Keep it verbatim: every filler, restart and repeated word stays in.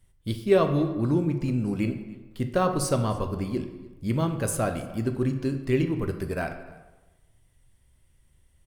இஹ்யாவு உலூமித்தீன் நூலின் கிதாபுஸ்ஸமா பகுதியில் இமாம் கஸ்ஸாலி இது குறித்து தெளிவுபடுத்துகிறார்.